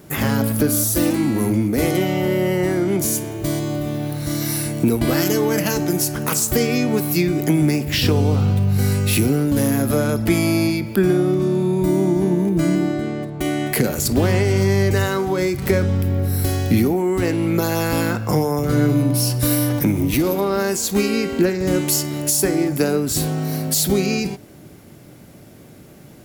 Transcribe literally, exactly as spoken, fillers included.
have the same romance. No matter what happens, I'll stay with you and make sure you'll never be blue. 'Cause when I wake up, you're in my arms, and your sweet lips say those sweet